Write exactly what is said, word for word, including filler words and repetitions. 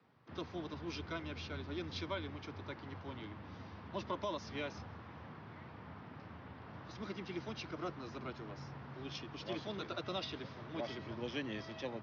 Телефон, там с мужиками общались, а где ночевали, мы что-то так и не поняли. Может, пропала связь. То есть мы хотим телефончик обратно забрать у вас, получить. Потому что телефон это, это наш телефон, мой Ваше телефон. Предложение сначала